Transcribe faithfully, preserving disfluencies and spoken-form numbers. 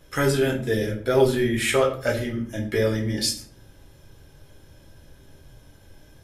President there, Belzu shot at him and barely missed.